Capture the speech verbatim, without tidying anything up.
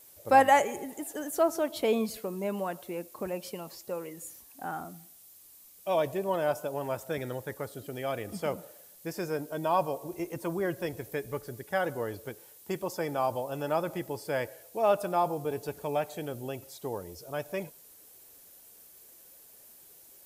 But uh, it's, it's also changed from memoir to a collection of stories. Um, oh, I did want to ask that one last thing, and then we'll take questions from the audience. So this is a, a novel. It's a weird thing to fit books into categories, but people say novel, and then other people say, well, it's a novel, but it's a collection of linked stories. And I think